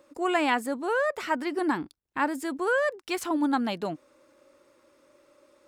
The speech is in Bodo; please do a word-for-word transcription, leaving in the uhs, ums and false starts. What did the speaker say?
गलाया जोबोद हाद्रि गोनां आरो जोबोद गेसाव मोनामनाय दं!